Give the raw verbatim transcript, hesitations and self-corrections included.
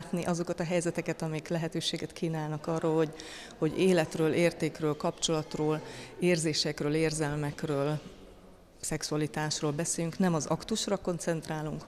azokat a helyzeteket, amik lehetőséget kínálnak arra, hogy, hogy életről, értékről, kapcsolatról, érzésekről, érzelmekről, szexualitásról beszéljünk, nem az aktusra koncentrálunk,